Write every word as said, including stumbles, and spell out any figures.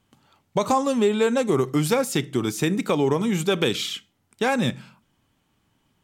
Bakanlığın verilerine göre özel sektörde sendikalı oranı yüzde beş. Yani